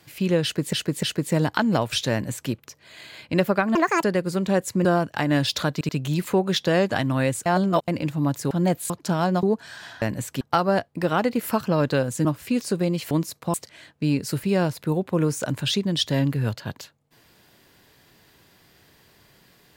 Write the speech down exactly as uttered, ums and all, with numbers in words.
viele spezi- spezi- spezielle Anlaufstellen es gibt. In der vergangenen Woche hatte der Gesundheitsminister eine Strategie vorgestellt, ein neues ein Informationsnetzportal noch es gibt. Aber gerade die Fachleute sind noch viel zu wenig für uns Post, wie Sophia Spiropoulos an verschiedenen Stellen gehört hat.